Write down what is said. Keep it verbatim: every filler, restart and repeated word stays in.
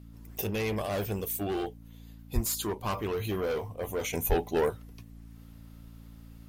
The name Ivan the Fool hints to a popular hero of Russian folklore.